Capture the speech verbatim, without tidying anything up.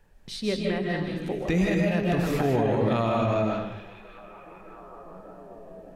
She had met him before. They had met before. Uh,